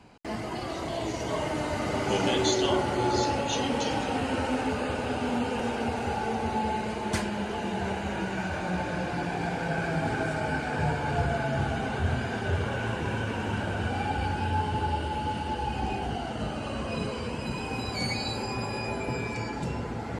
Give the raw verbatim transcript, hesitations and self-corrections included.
The next stop is Changchun.